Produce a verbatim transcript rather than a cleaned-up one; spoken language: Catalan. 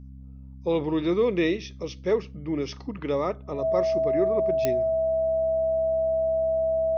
El brollador neix als peus d'un escut gravat a la part superior de la petxina.